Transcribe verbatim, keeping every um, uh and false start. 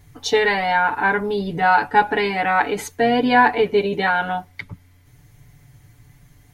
Cerea, Armida, Caprera, Esperia ed Eridano.